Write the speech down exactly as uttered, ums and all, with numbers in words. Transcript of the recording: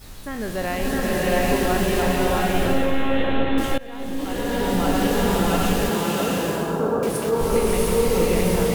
نظر آئے تو اس کو